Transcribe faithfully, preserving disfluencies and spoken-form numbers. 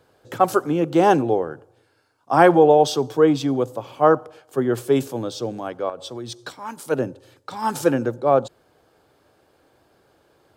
Comfort me again, Lord. I will also praise you with the harp for your faithfulness, O my God. So he's confident, confident of God's